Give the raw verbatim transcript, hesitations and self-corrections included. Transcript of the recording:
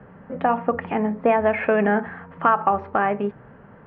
Da auch wirklich eine sehr, sehr schöne Farbauswahl, wie